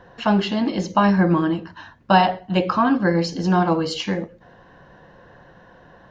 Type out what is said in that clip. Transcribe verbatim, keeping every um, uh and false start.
function is biharmonic, but the converse is not always true.